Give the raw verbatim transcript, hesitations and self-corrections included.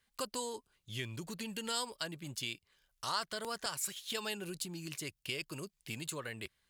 కుక్కతో ఎందుకు తింటున్నాం అనిపించి, ఆ తర్వాత అసహ్యమైన రుచి మిగిల్చే కేక్ను తిని చూడండి.